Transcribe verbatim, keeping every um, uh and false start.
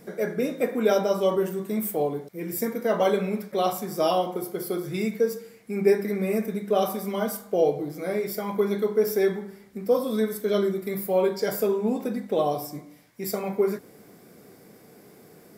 É bem peculiar das obras do Ken Follett. Ele sempre trabalha muito classes altas, pessoas ricas, em detrimento de classes mais pobres, né? Isso é uma coisa que eu percebo em todos os livros que eu já li do Ken Follett, essa luta de classe. Isso é uma coisa